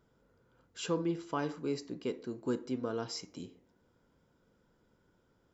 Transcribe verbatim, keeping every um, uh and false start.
Show Me five ways to get to Guatemala City